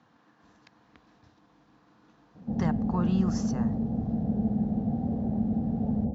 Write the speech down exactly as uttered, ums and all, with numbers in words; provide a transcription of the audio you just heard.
ты обкурился